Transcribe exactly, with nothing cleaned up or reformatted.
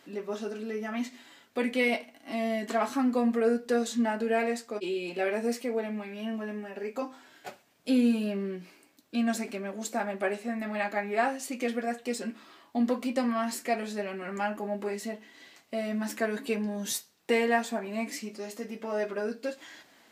vosotros le llaméis, porque eh, trabajan con productos naturales con... y la verdad es que huelen muy bien, huelen muy rico y, y no sé, que me gusta, me parecen de buena calidad. Sí que es verdad que son un poquito más caros de lo normal, como puede ser eh, más caros que Mustela, Suavinex y todo este tipo de productos,